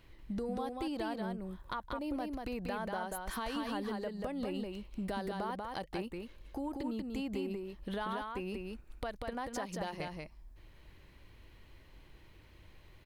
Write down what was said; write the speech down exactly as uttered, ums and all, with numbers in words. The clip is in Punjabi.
ਦੋਵਾਂ ਧਿਰਾਂ ਨੂੰ ਆਪਣੇ ਮਤਭੇਦਾਂ ਦਾ ਸਥਾਈ ਹੱਲ ਲੱਭਣ ਲਈ ਗੱਲਬਾਤ ਅਤੇ ਕੂਟਨੀਤੀ ਦੇ ਰਾਹ ਤੇ ਪਰਤਣਾ ਚਾਹੀਦਾ ਹੈ।